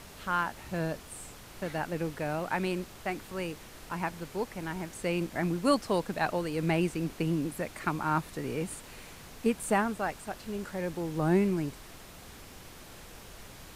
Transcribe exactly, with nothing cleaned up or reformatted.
heart hurts for that little girl. I mean, thankfully I have the book and I have seen, and we will talk about all the amazing things that come after this. It sounds like such an incredible lonely